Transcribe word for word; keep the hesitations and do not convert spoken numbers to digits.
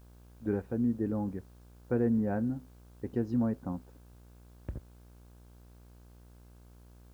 de la famille des langues palaihnihanes est quasiment éteinte.